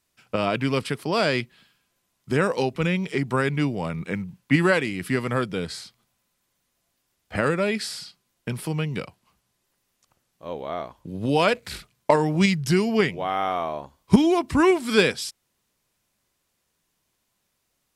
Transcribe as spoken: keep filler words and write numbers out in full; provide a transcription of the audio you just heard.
Uh, I do love Chick-fil-A. They're opening a brand new one. And be ready if you haven't heard this. Paradise and Flamingo. Oh, wow. What are we doing? Wow. Who approved this?